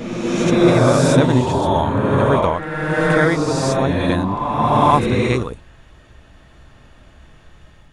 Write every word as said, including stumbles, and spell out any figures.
About seven inches long, never dark, carried with a slight bend, often gaily.